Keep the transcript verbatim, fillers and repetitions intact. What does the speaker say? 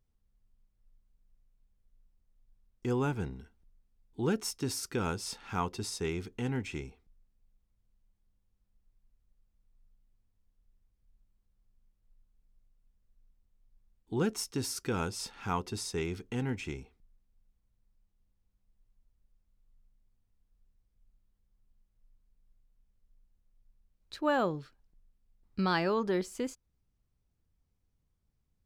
eleven. Let's discuss how to save energy. Let's discuss how to save energy. twelve. My older sister